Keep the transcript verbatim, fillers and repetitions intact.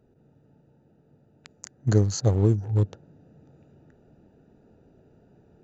голосовой бот